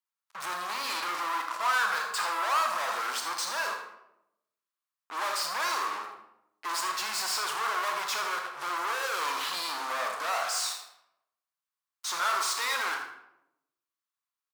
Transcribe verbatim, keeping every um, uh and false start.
the need or the requirement to love others that's new. What's new is that Jesus says we're to love each other the way he loved us. So now the standard